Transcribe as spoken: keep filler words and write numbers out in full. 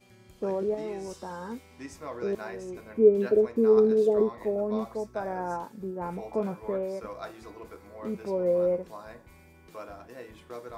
historia like de Bogotá. These smell really nice, and they're siempre fue un lugar icónico para, digamos, conocer so y poder but, uh, yeah, you just rub it